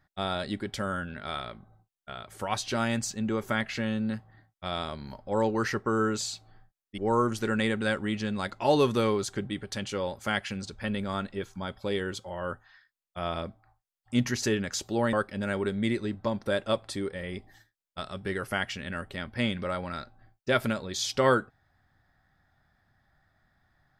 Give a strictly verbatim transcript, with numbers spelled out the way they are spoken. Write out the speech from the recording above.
Uh, you could turn uh, uh, Frost Giants into a faction, um, Oral Worshippers, the Dwarves that are native to that region. Like, all of those could be potential factions depending on if my players are uh, interested in exploring Ark, and then I would immediately bump that up to a a bigger faction in our campaign. But I want to definitely start